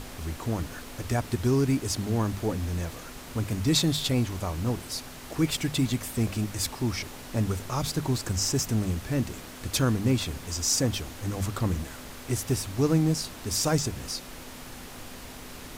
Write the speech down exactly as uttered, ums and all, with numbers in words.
Every corner, adaptability is more important than ever. When conditions change without notice, quick strategic thinking is crucial. And with obstacles consistently impending, determination is essential in overcoming them. It's this willingness, decisiveness,